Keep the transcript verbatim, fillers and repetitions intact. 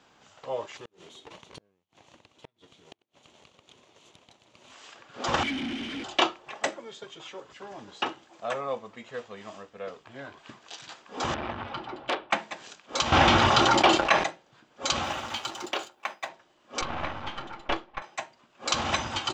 Oh, sure it is. Tons of fuel. How come there's such a short throw on this thing? I don't know, but be careful you don't rip it out. Yeah.